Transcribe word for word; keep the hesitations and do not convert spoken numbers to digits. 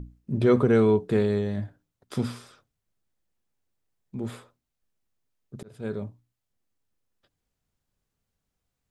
Yo creo que... Uf, uf, tercero.